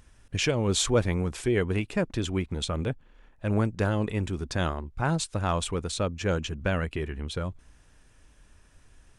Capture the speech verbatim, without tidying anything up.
Michel was sweating with fear, but he kept his weakness under and went down into the town, past the house where the sub-judge had barricaded himself.